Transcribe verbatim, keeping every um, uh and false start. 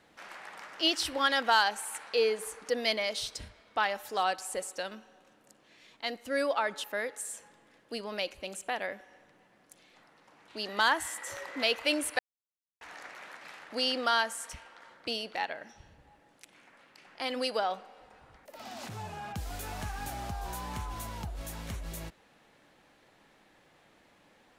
Each one of us is diminished by a flawed system, and through our efforts, we will make things better. We must make things better. We must be better. And we will.